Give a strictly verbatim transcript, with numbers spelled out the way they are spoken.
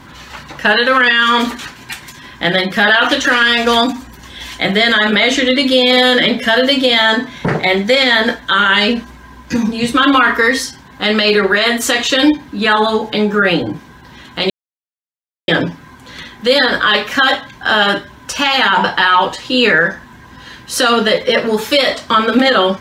cut it around, and then cut out the triangle, and then I measured it again and cut it again, and then I used my markers and made a red section, yellow, and green. And then I cut a tab out here so that it will fit on the middle